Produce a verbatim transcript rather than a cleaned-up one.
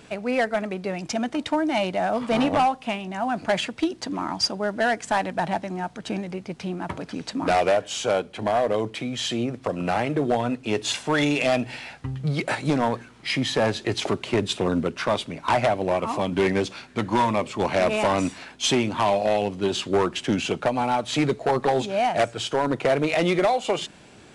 We are going to be doing Timothy Tornado, Vinnie oh. Volcano, and Pressure Pete tomorrow. So we're very excited about having the opportunity to team up with you tomorrow. Now that's uh, tomorrow at O T C from nine to one. It's free, and you know, she says it's for kids to learn, but trust me, I have a lot of oh. fun doing this. The grown-ups will have yes. fun seeing how all of this works too. So come on out, see the Quirkles yes. at the Storm Academy, and you can also